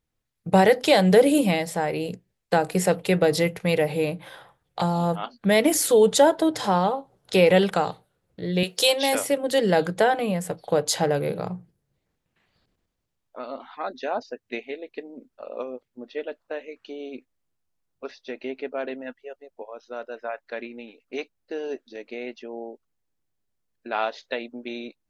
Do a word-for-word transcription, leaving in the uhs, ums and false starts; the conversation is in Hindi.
भारत के अंदर ही हैं सारी, ताकि सबके बजट में रहे। आ, हाँ। मैंने सोचा तो था केरल का, लेकिन अच्छा। ऐसे मुझे लगता नहीं है सबको अच्छा लगेगा। अ, हाँ जा सकते हैं, लेकिन अ, मुझे लगता है कि उस जगह के बारे में अभी हमें बहुत ज्यादा जानकारी नहीं है। एक जगह जो लास्ट टाइम भी